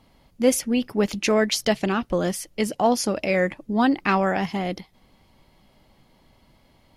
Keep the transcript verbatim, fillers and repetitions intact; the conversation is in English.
This Week with George Stephanopoulos is also aired one hour ahead.